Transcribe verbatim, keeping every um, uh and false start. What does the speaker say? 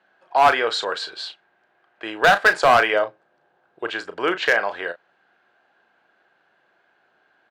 audio sources. The reference audio, which is the blue channel here,